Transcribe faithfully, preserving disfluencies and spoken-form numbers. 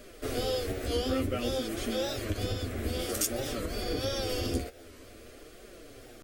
Balancing machine.